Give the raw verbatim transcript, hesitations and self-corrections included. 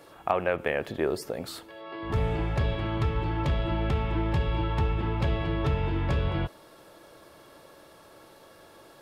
I would never have been able to do those things.